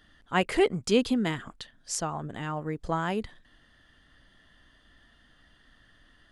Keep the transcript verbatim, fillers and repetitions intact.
"I couldn't dig him out," Solomon Owl replied.